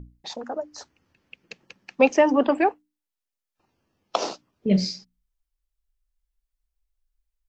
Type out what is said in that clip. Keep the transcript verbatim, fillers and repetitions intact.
comments. Make sense, both of you? Yes.